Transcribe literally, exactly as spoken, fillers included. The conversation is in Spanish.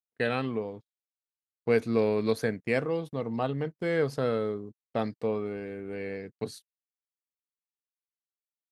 que eran los, pues, lo los entierros normalmente, o sea, tanto de de, pues